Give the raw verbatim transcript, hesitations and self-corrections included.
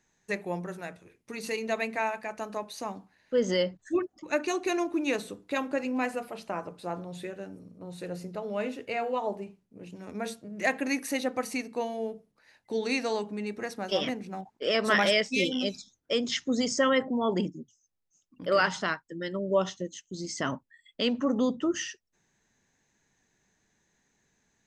fazer compras, não é? Por isso ainda bem que há, que há tanta opção. Pois é. O- Aquele que eu não conheço, que é um bocadinho mais afastado, apesar de não ser, não ser assim tão longe, é o Aldi. Mas, não- mas acredito que seja parecido com, o- com o Lidl ou com o Mini Preço, mais ou É, menos, não? é, São uma, mais é assim, em, pequenos. dis- em disposição é como ao Lidl. E Ok. lá está, também não gosto da disposição. Em produtos,